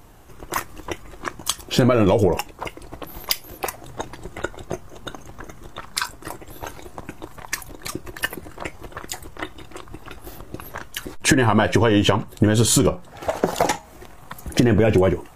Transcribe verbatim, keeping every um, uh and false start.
现在卖的老火了。去年还卖九块钱一箱，里面是四个，今年不要九块九。